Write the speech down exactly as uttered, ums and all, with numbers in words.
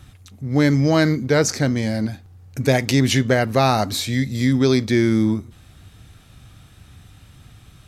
when one does come in that gives you bad vibes, you, you really do